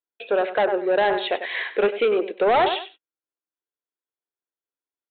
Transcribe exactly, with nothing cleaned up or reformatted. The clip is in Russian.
что рассказывали раньше про синий татуаж.